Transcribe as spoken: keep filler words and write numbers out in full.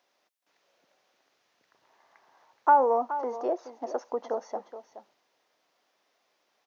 Алло, ты здесь? Я соскучился.